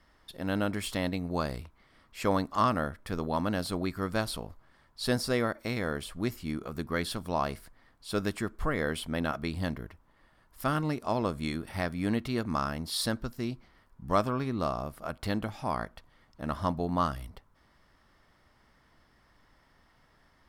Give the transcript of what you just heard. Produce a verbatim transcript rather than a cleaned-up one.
in an understanding way, showing honor to the woman as a weaker vessel, since they are heirs with you of the grace of life, so that your prayers may not be hindered. Finally, all of you have unity of mind, sympathy, brotherly love, a tender heart, and a humble mind.